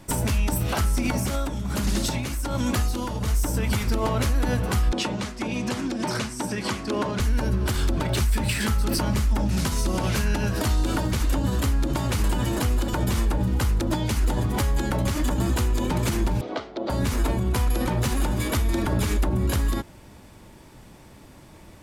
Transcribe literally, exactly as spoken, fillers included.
عزیزم همه چیزم به تو بستگی داره که ندیدمت خستگی داره مگه فکر تو تنها میذاره